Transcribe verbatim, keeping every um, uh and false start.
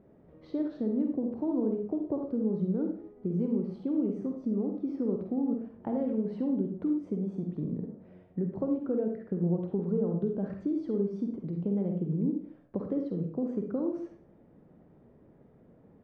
cherche à mieux comprendre les comportements humains, les émotions, les sentiments qui se retrouvent à la jonction de toutes ces disciplines. Le premier colloque que vous retrouverez en deux parties sur le site de Canal Académie portait sur les conséquences